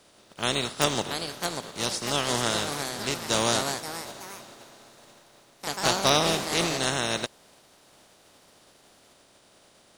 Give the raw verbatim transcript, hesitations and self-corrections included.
عن الخمر يصنعها للدواء، فقال إنها